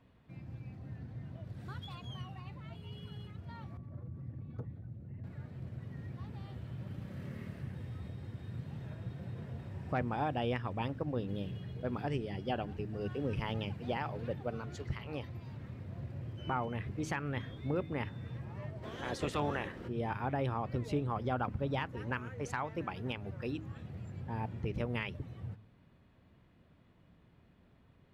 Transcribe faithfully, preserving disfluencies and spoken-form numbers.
Khoai mỡ ở đây họ bán có mười ngàn, khoai mỡ thì à, dao động từ mười tới mười hai ngàn, cái giá ổn định quanh năm suốt tháng nha. Bầu nè, bí xanh nè, mướp nè, à, xô xô nè, thì à, ở đây họ thường xuyên họ dao động cái giá từ năm tới sáu tới bảy ngàn một ký, à, tùy theo ngày.